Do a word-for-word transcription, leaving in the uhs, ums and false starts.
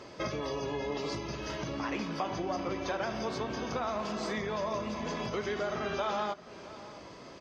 Marimba, cuatro y charango son tu canción, tu libertad.